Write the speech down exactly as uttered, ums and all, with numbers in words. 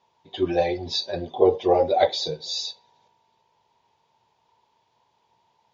Two lanes and quad road access.